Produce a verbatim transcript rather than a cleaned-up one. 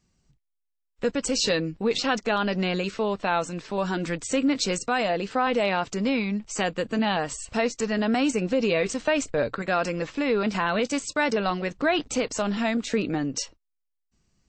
The petition, which had garnered nearly four thousand four hundred signatures by early Friday afternoon, said that the nurse posted an amazing video to Facebook regarding the flu and how it is spread, along with great tips on home treatment.